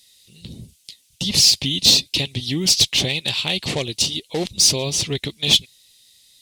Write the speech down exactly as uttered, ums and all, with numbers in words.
Deep speech can be used to train a high-quality, open-source recognition.